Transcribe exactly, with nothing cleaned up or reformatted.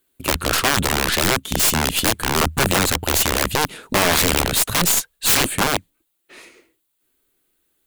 quelque chose dans mon jeu qui signifiait que l'on peut bien apprécier la vie ou gérer le stress sans fumer.